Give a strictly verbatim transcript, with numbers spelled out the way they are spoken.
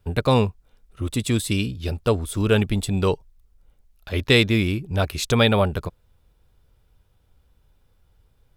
వంటకం రుచి చూసి ఎంత ఉస్సూరనిపించిందో, అయితే ఇది నాకిష్టమైన వంటకం.